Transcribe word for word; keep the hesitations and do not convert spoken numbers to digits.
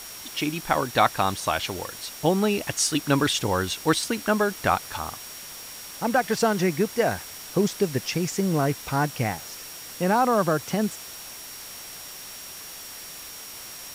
j d power dot com slash awards. Only at Sleep Number stores or sleep number dot com. I'm Doctor Sanjay Gupta, host of the Chasing Life podcast. In honor of our tenth